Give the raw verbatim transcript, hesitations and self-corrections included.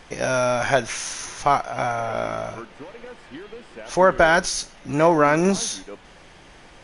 uh, had five, uh, four at bats, no runs.